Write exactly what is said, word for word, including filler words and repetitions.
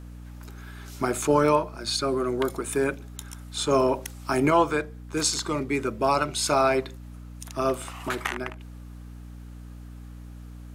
My foil, I'm still going to work with it. So I know that this is going to be the bottom side of my connector.